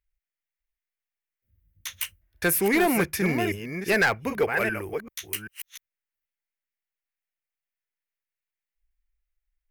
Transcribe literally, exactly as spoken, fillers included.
Taswiran mutum ne yana buga ƙwallo.